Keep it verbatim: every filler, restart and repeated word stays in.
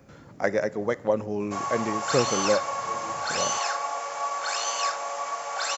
I can, I can whack one hole and they curve a lot. Yeah.